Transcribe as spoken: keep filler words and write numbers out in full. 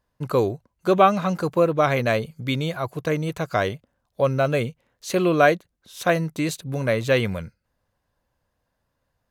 खौ गोबां हांखोफोर बाहायनाय बिनि आखुथायनि थाखाय अन्नानै सेलुलॉयड साइंटिस्ट बुंनाय जायोमोन।